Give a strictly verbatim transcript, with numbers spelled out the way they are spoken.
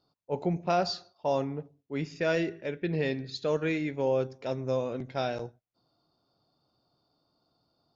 O gwmpas hon weithiau erbyn hyn stori i fod ganddo yn cael.